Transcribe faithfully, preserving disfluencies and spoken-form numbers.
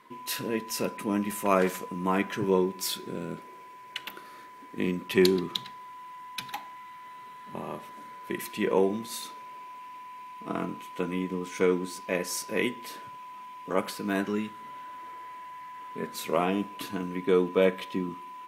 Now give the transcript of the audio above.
It's at twenty-five microvolts uh, into uh, fifty ohms, and the needle shows S eight approximately. It's right, and we go back to